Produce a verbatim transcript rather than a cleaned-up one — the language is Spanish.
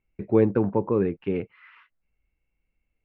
cuenta un poco de que